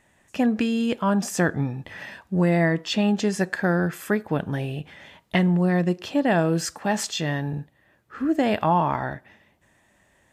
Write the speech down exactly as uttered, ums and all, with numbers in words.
can be uncertain, where changes occur frequently, and where the kiddos question who they are.